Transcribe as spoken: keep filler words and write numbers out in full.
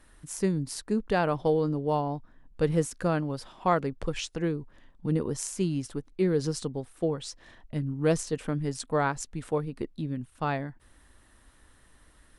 soon scooped out a hole in the wall, but his gun was hardly pushed through when it was seized with irresistible force and wrested from his grasp before he could even fire.